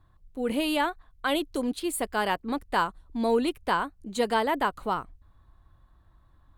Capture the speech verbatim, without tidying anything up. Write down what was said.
पुढे या आणि तुमची सकारात्मकता, मौलिकता जगाला दाखवा.